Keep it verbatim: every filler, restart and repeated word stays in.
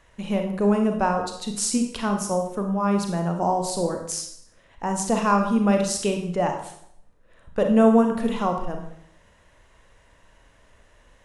him going about to seek counsel from wise men of all sorts, as to how he might escape death. But no one could help him.